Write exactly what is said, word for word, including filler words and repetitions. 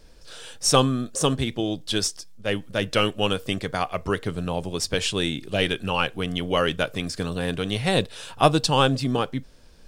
Some some people just, they, they don't want to think about a brick of a novel, especially late at night when you're worried that thing's going to land on your head. Other times you might be